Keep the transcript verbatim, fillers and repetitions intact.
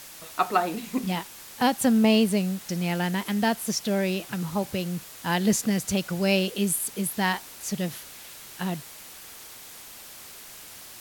applying. Yeah. That's amazing, Daniela. And, and that's the story I'm hoping uh, listeners take away is, is that sort of uh,